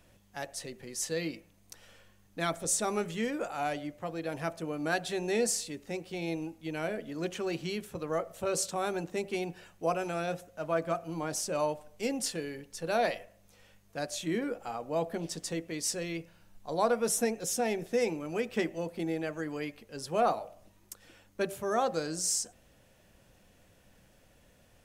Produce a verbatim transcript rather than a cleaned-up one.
at T P C. Now, for some of you, uh, you probably don't have to imagine this. You're thinking, you know, you're literally here for the first time and thinking, what on earth have I gotten myself into today? That's you. Uh, welcome to T P C. A lot of us think the same thing when we keep walking in every week as well. But for others,